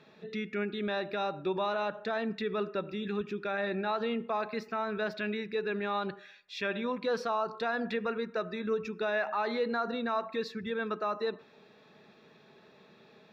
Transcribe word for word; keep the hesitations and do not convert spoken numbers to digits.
T twenty match का दोबारा time table तब्दील हो चुका है। नाज़रीन, पाकिस्तान वेस्ट इंडीज़ के दरमियान शेड्यूल के साथ टाइम टेबल भी तब्दील हो चुका है। आइए नाज़रीन आपके इस वीडियो में बताते हैं